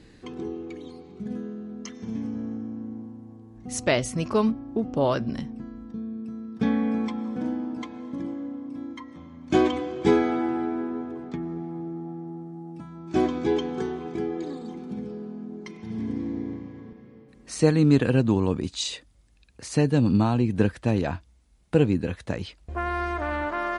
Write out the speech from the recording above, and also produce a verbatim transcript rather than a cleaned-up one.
S pesnikom u podne. Selimir Radulović. Sedam malih drhtaja. Prvi drhtaj.